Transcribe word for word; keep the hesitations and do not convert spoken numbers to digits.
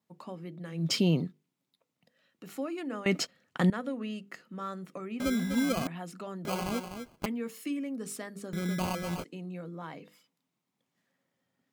COVID nineteen. Before you know it, another week, month, or even year has gone by, and you're feeling the sense of imbalance in your life.